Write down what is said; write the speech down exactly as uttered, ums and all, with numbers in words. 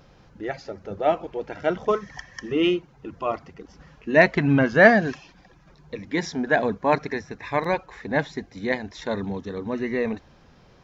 بيحصل تضاغط وتخلخل للبارتكلز، لكن ما زال الجسم ده او البارتكلز تتحرك في نفس اتجاه انتشار الموجة. لو الموجة جاية من